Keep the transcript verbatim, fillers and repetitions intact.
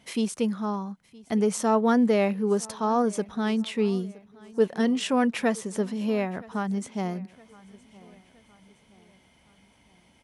feasting hall, and they saw one there who was tall as a pine tree, with unshorn tresses of hair upon his head.